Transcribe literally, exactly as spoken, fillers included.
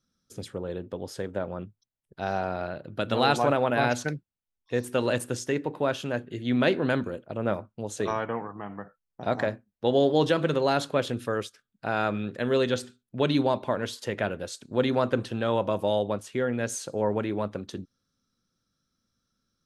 business related, but we'll save that one. Uh, but the no, last one I want to ask, it's the it's the staple question that if you might remember it, I don't know, we'll see. Uh, I don't remember. Uh-huh. Okay, well we'll we'll jump into the last question first, um, and really just what do you want partners to take out of this? What do you want them to know above all once hearing this, or what do you want them to